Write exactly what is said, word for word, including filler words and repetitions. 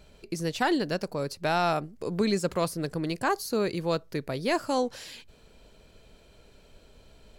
изначально, да, такое, у тебя были запросы на коммуникацию, и вот ты поехал,